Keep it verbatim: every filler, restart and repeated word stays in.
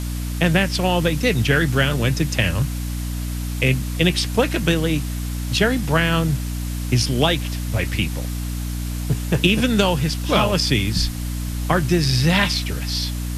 And that's all they did. And Jerry Brown went to town. And inexplicably, Jerry Brown is liked by people, even though his policies well, are disastrous.